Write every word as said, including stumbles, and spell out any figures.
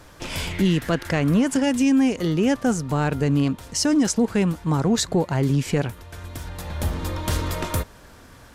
І пад канец гадзіны лета з бардамі. Сёння слухаем Маруську Аліфер.